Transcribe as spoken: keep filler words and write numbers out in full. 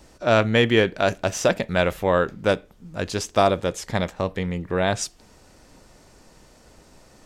uh, maybe a, a, a second metaphor that I just thought of that's kind of helping me grasp